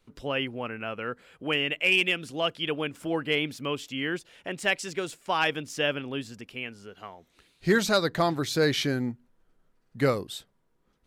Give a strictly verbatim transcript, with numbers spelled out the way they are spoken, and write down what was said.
play one another when A and M's lucky to win four games most years and Texas goes five and seven and loses to Kansas at home. Here's how the conversation goes.